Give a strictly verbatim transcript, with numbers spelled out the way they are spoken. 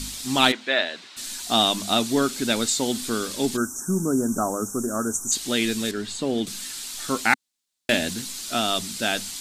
My Bed, um, a work that was sold for over two million dollars, where the artist displayed and later sold her actual bed um, that